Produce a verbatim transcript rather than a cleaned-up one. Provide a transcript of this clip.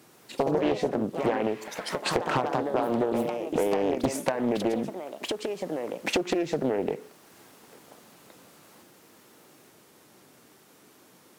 Onları yaşadım. Yani işte tartaklandım, e, istenmedim. Birçok şey yaşadım öyle. Birçok şey yaşadım öyle.